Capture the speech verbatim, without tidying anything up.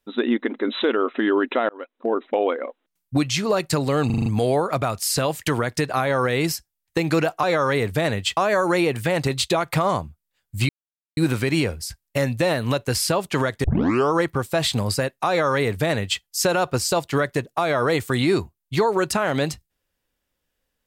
that you can consider for your retirement portfolio. Would you like to learn more about self-directed I R As? Then go to I R A Advantage, I R A advantage dot com. View the videos, and then let the self-directed I R A professionals at I R A Advantage set up a self-directed I R A for you. Your retirement